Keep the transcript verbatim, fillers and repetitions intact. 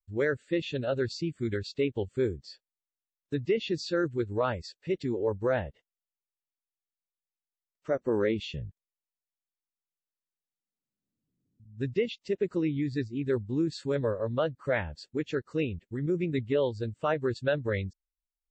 where fish and other seafood are staple foods. The dish is served with rice, pitu or bread. Preparation. The dish typically uses either blue swimmer or mud crabs, which are cleaned, removing the gills and fibrous membranes.